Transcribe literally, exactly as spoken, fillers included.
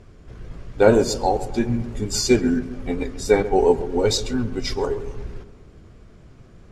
That is often considered an example of Western betrayal.